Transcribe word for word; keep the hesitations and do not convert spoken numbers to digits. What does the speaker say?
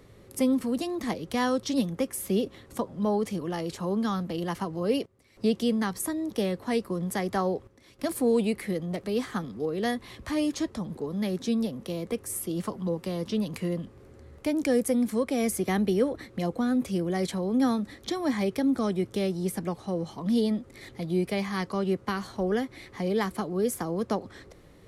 政府應提交專營的士服務條例草案俾立法會，以建立新嘅規管制度，咁賦予權力俾行會呢批出同管理專營嘅的士服務嘅專營權。根據政府嘅時間表，有關條例草案將會喺今個月嘅二十六號刊憲，預計下個月八號呢喺立法會首讀